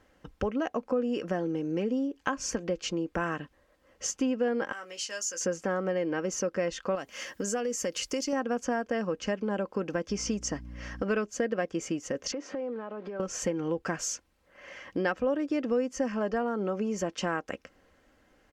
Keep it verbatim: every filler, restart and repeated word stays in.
Podle okolí velmi milý a srdečný pár. Steven a Michelle se seznámili na vysoké škole. Vzali se dvacátého čtvrtého června roku dva tisíce. V roce dva tisíce tři se jim narodil syn Lukas. Na Floridě dvojice hledala nový začátek.